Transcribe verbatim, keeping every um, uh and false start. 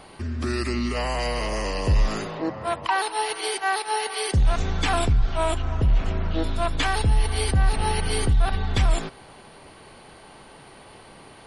Better lie.